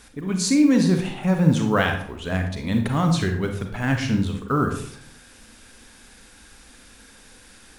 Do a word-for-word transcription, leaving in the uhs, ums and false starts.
It would seem as if heaven's wrath was acting in concert with the passions of earth.